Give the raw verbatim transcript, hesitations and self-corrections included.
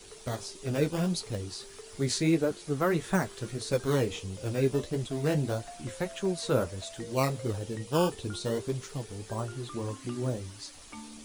Thus, in Abraham's case, we see that the very fact of his separation enabled him to render effectual service to one who had involved himself in trouble by his worldly ways.